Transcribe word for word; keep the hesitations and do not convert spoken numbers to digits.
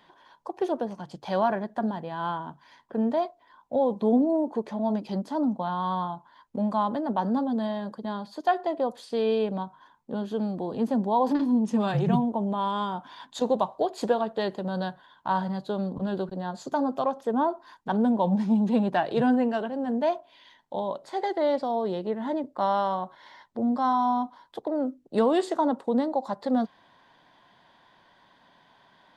커피숍에서 같이 대화를 했단 말이야. 근데 어 너무 그 경험이 괜찮은 거야. 뭔가 맨날 만나면은 그냥 쓰잘데기 없이 막 요즘 뭐 인생 뭐 하고 사는지 막 이런 것만 주고받고 집에 갈 때 되면은 '아 그냥 좀 오늘도 그냥 수다는 떨었지만 남는 거 없는 인생이다.' 이런 생각을 했는데 어 책에 대해서 얘기를 하니까 뭔가 쪼끔 여유 시간을 보낸 것 같으면